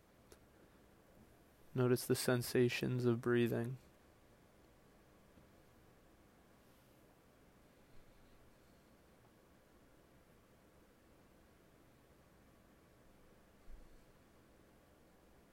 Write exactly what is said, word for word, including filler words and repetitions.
Notice the sensations of breathing.